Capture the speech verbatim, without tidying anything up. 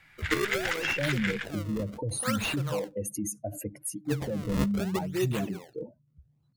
Tamen lia kosmŝipo estis afekciita de bombardiado.